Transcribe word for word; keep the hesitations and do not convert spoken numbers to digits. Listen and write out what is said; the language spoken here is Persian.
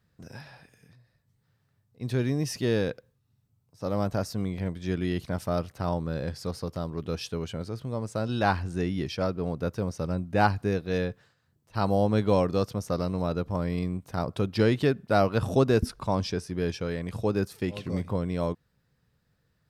اینطوری نیست که مثلا من تصمیم میگیرم جلوی یک نفر تمام احساساتم رو داشته باشم. احساس میکنم مثلا لحظه‌ایه، شاید به مدت مثلا ده دقیقه تمام گاردات مثلا اومده پایین تا جایی که در واقع خودت کانشسی بهش، یعنی خودت فکر آگاه. میکنی آگ...